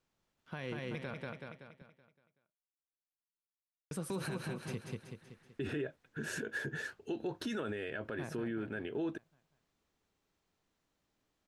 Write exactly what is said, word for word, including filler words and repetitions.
はい、なんか、良さそうだなと思って。いやいや、お大きいのはね、やっぱりそういう、何、大手